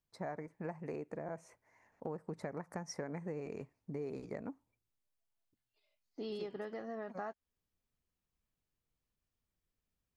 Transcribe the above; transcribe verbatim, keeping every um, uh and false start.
escuchar las letras o escuchar las canciones de, de ella, ¿no? Sí, yo Sí. creo que de verdad